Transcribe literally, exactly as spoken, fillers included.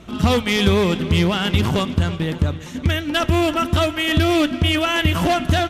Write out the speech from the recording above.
قومي لود میوانی خۆم تەم بێکەم من نەبوومە قومی لود میوانی خۆم تەم